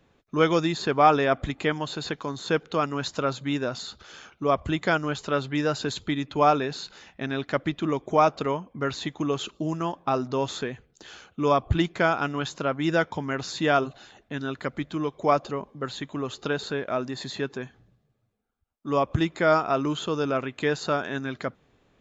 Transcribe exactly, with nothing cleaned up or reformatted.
Luego dice, vale, apliquemos ese concepto a nuestras vidas. Lo aplica a nuestras vidas espirituales en el capítulo cuatro, versículos uno al doce. Lo aplica a nuestra vida comercial en el capítulo cuatro, versículos trece al diecisiete. Lo aplica al uso de la riqueza en el capítulo